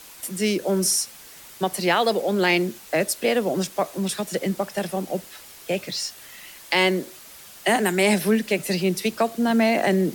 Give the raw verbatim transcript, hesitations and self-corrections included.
die ons materiaal dat we online uitspreiden, we onderschatten de impact daarvan op kijkers. En eh, naar mijn gevoel kijkt er geen twee katten naar mij. En